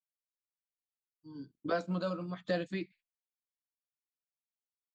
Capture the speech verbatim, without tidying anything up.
مم. بس اسمه دوري المحترفين.